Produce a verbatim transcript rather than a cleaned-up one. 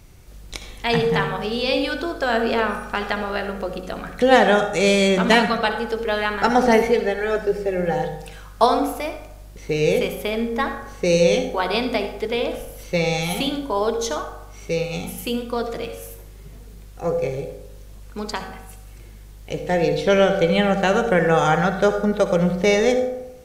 Ahí estamos. Y en YouTube todavía falta moverlo un poquito más. Claro. Eh, vamos Dan, a compartir tu programa. Vamos a decir de nuevo tu celular. once, sí. sesenta, sí. cuarenta y tres, sí. cincuenta y ocho, sí. cincuenta y tres. Ok. Muchas gracias. Está bien. Yo lo tenía anotado, pero lo anoto junto con ustedes.